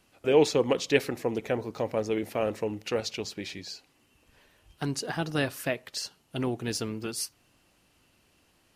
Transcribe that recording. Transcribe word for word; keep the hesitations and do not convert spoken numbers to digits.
They're also much different from the chemical compounds that we've found from terrestrial species. And how do they affect an organism that's